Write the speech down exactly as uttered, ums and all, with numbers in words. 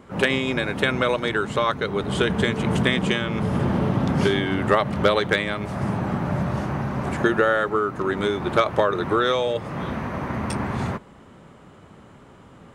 and a ten millimeter socket with a six inch extension to drop the belly pan, screwdriver to remove the top part of the grill,